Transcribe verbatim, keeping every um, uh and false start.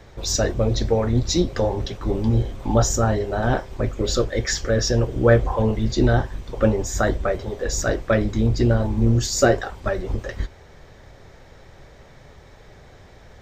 Website bang cipori ci tom ki kumni masai na Microsoft Expression web hong di china open in site by ding te site by ding china new site by ding te